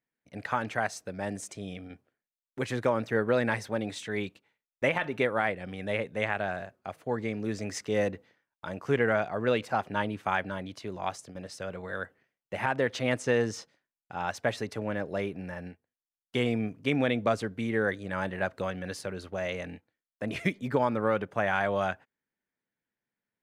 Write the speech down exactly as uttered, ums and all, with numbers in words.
In contrast to the men's team, which is going through a really nice winning streak, they had to get right. I mean, they they had a, a four-game losing skid, uh, included a, a really tough ninety-five ninety-two loss to Minnesota, where they had their chances, uh, especially to win it late, and then game game-winning buzzer beater, you know, ended up going Minnesota's way, and then you, you go on the road to play Iowa.